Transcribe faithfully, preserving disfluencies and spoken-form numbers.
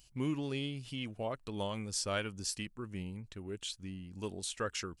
Moodily he walked along the side of the steep ravine to which the little structure